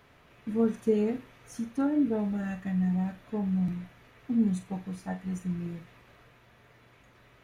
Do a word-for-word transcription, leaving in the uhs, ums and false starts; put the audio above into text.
Voltaire citó en broma a Canadá como "unos pocos acres de nieve".